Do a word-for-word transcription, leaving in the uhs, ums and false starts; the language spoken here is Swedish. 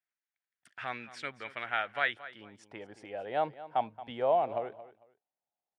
han snubben från den här Vikings-tv-serien, han Björn, har